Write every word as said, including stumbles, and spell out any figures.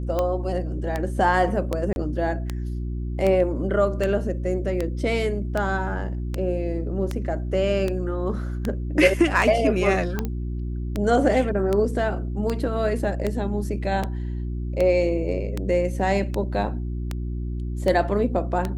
todo, puedes encontrar salsa, puedes encontrar eh, rock de los setenta y ochenta, eh, música techno. Ay, genial. No sé, pero me gusta mucho esa, esa música eh, de esa época. Será por mis papás,